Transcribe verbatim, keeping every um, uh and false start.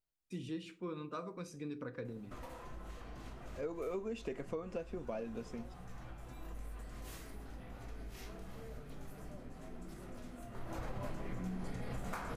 Esses dias, tipo, eu não tava conseguindo ir pra academia. Eu, eu gostei, que foi um desafio válido, assim.